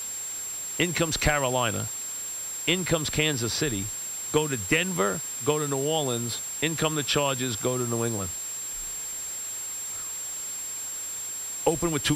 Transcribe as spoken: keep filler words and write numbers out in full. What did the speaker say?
In comes Carolina. In comes Kansas City. Go to Denver. Go to New Orleans. In come the Chargers. Go to New England. Open with two